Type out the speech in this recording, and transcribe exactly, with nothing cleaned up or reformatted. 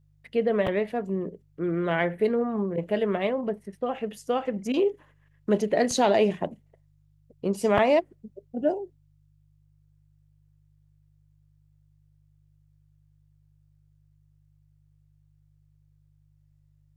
كده معرفة بن... معرفينهم بنتكلم معاهم، بس صاحب الصاحب دي ما تتقالش على اي حد. انت معايا كده؟